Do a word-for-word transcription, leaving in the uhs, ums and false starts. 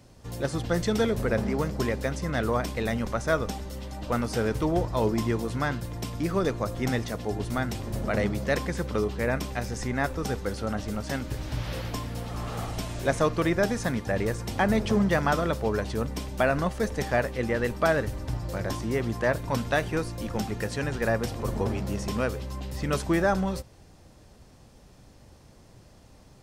la suspensión del operativo en Culiacán, Sinaloa el año pasado, cuando se detuvo a Ovidio Guzmán, hijo de Joaquín El Chapo Guzmán, para evitar que se produjeran asesinatos de personas inocentes. Las autoridades sanitarias han hecho un llamado a la población para no festejar el Día del Padre, para así evitar contagios y complicaciones graves por COVID diecinueve. Si nos cuidamos,